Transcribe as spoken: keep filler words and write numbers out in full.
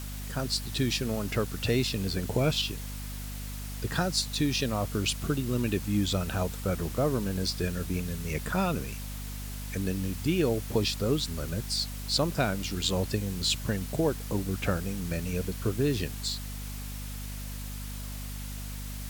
constitutional interpretation is in question. The Constitution offers pretty limited views on how the federal government is to intervene in the economy, and the New Deal pushed those limits, sometimes resulting in the Supreme Court overturning many of the provisions.